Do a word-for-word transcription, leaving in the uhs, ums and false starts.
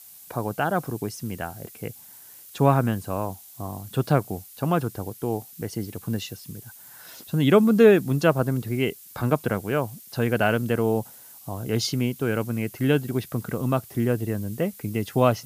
하고 따라 부르고 있습니다. 이렇게 좋아하면서 어, 좋다고 정말 좋다고 또 메시지를 보내주셨습니다. 저는 이런 분들 문자 받으면 되게 반갑더라고요. 저희가 나름대로 어, 열심히 또 여러분에게 들려드리고 싶은 그런 음악 들려드렸는데 굉장히 좋아하시